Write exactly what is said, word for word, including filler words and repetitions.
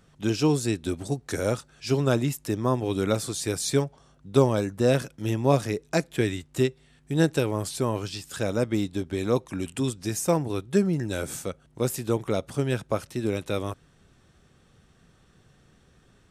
de José de Broucker, journaliste et membre de l'association Don Helder, Mémoire et Actualité, une intervention enregistrée à l'abbaye de Belloc le douze décembre deux mille neuf. Voici donc la première partie de l'intervention.